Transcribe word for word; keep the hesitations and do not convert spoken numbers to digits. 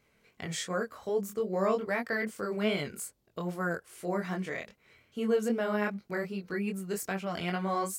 And Shork holds the world record for wins, over four hundred. He lives in Moab, where he breeds the special animals,